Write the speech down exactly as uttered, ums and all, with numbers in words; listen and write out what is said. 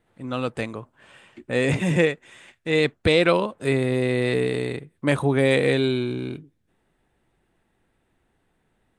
No lo tengo. Eh, eh, pero eh, me jugué el,